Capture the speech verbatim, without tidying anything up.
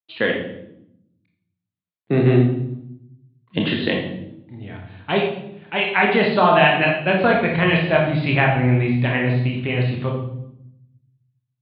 Straight. Mhm. Interesting. Yeah. I I I just saw that, and that that's, like, the kinda stuff you see happening in these dynasty fantasy foot